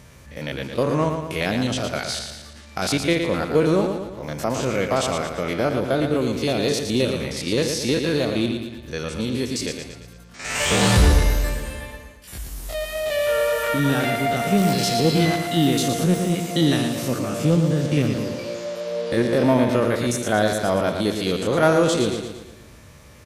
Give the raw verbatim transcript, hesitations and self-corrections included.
en el entorno que años atrás. Así que, con acuerdo, comenzamos el repaso a la actualidad local y provincial. Es viernes y es siete de abril de dos mil diecisiete. La Diputación de Segovia les ofrece la información del tiempo. El termómetro registra a esta hora dieciocho grados y